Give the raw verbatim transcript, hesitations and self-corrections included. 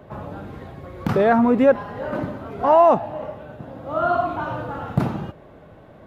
Té một tiết. Ô